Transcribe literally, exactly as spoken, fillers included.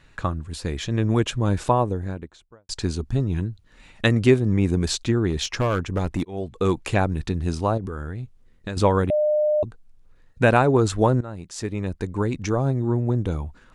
conversation in which my father had expressed his opinion, and given me the mysterious charge about the old oak cabinet in his library, as already that I was one night sitting at the great drawing-room window,